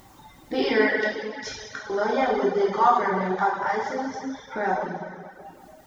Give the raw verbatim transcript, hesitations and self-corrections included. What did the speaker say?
Peter is lawyer with the government advises Helen.